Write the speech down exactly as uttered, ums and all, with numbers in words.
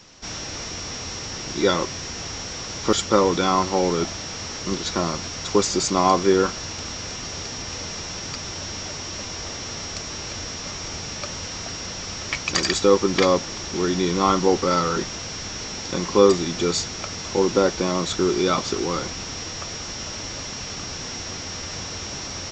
you gotta push the pedal down, hold it, and just kind of twist this knob here. And it just opens up where you need a nine volt battery. Then close it, you just hold it back down and screw it the opposite way.